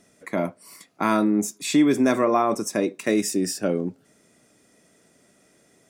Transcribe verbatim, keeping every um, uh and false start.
and she was never allowed to take cases home.